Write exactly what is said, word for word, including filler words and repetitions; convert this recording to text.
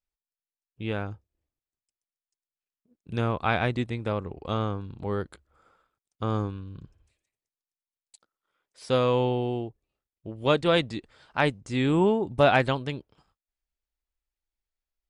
Yeah. No, I I do think that would um work. Um, so what do I do? I do, but I don't think